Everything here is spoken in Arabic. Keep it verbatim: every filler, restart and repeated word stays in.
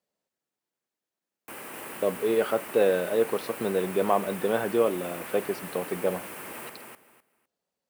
طب ايه، اخدت اي كورسات من اللي الجامعة مقدماها دي ولا فاكس بتوعة الجامعة؟